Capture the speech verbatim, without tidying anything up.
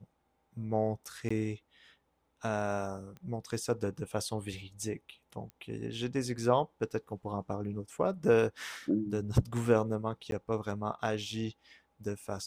montrer euh, montrer ça de, de façon véridique. Donc, euh, j'ai des exemples, peut-être qu'on pourra en parler une autre fois, de, de notre gouvernement qui n'a pas vraiment agi de façon